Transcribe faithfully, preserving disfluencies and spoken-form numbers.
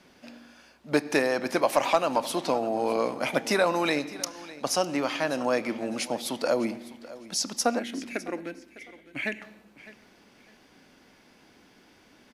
بت بتبقى فرحانه مبسوطه. واحنا كتير قوي نقول ايه، بصلي واحيانا واجب ومش مبسوط قوي، بس بتصلي عشان بتحب ربنا. حلو.